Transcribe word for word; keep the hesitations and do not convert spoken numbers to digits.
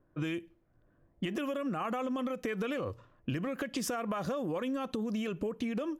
எதிர்வரும் நாடாளுமன்ற தேர்தலில் லிபரல் கட்சி சார்பாக ஒரிங்கா தொகுதியில் போட்டியிடும்